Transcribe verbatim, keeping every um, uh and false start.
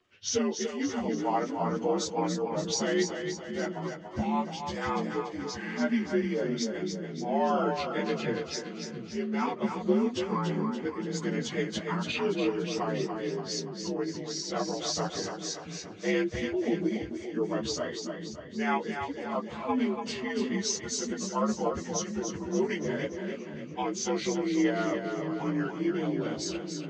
So if you have a lot of articles on your website that are bogged down with these heavy videos and large images, the amount of load time that it is going to take to actually load your site is going to be several seconds. And people will leave your website. Now, if people are coming to a specific article because you've been promoting it on social media or on your email list,